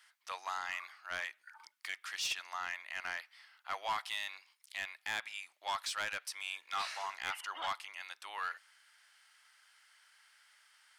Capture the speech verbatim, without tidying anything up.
the line, right? Good Christian line. And I, I walk in, and Abby walks right up to me not long after walking in the door.